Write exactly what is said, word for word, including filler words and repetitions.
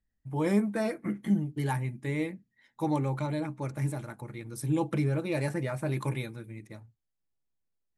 puente y la gente como loca abre las puertas y saldrá corriendo. Entonces, lo primero que yo haría sería salir corriendo, definitivamente.